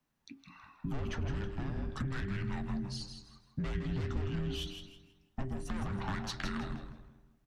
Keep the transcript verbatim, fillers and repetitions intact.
Waterproof companion novels make Lego use of a Fahrenheit scale.